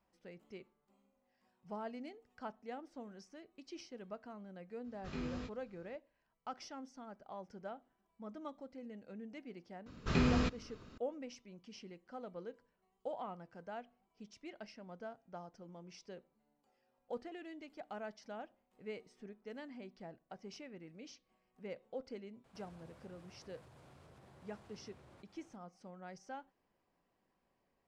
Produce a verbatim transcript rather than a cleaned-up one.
etti. Valinin katliam sonrası İçişleri Bakanlığı'na gönderdiği rapora göre akşam saat altıda Madımak Oteli'nin önünde biriken yaklaşık on beş bin kişilik kalabalık o ana kadar hiçbir aşamada dağıtılmamıştı. Otel önündeki araçlar ve sürüklenen heykel ateşe verilmiş ve otelin camları kırılmıştı. Yaklaşık iki saat sonraysa